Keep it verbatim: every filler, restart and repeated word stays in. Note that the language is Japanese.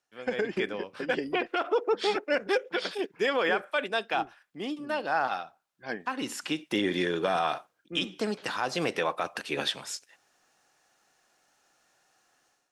自分がいるけどいやいやでもやっぱりなんか、うん、みんながパリ好きっていう理由が、うん、行ってみて初めて分かった気がしますね。